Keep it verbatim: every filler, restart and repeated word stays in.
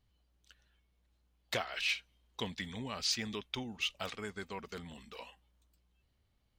Cash continúa haciendo tours alrededor del mundo.